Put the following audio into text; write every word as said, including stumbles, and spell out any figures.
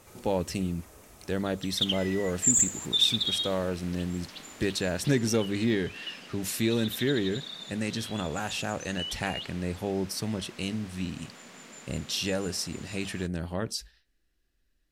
football team, there might be somebody or a few people who are superstars, and then these bitch-ass niggas over here who feel inferior, and they just want to lash out and attack, and they hold so much envy and jealousy and hatred in their hearts.